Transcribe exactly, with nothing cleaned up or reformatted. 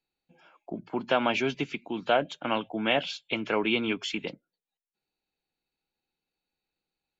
Comportà majors dificultats en el comerç entre Orient i Occident.